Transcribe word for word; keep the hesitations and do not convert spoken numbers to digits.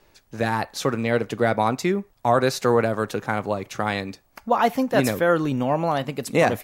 that sort of narrative to grab onto, artist or whatever, to kind of like try and... Well, I think that's you know, fairly normal, and I think it's part yeah. of